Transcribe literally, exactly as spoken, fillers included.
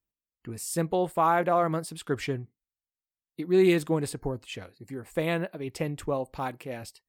to a simple five dollars a month subscription. It really is going to support the shows. If you're a fan of a ten twelve podcast,